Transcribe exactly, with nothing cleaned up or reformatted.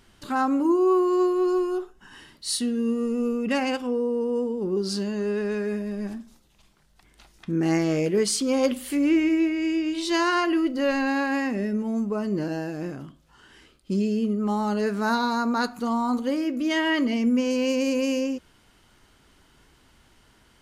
Notre amour sous les roses. Mais le ciel fut jaloux de mon bonheur. Il m'enleva ma tendre et bien-aimée.